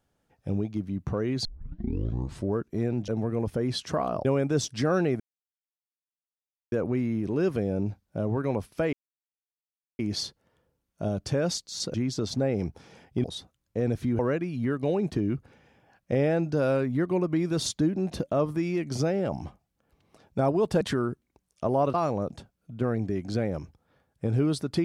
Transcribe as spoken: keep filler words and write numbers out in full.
And we give you praise for it, and, and we're going to face trial. You know, in this journey that we live in, uh, we're going to face uh, tests in Jesus' name. You know, and if you already, you're going to, and uh, you're going to be the student of the exam. Now, we'll teach you a lot of silent during the exam. And who is the teacher?